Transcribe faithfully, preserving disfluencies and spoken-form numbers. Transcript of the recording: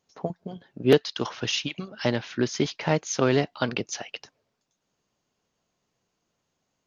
Punkten wird durch Verschieben einer Flüssigkeitssäule angezeigt.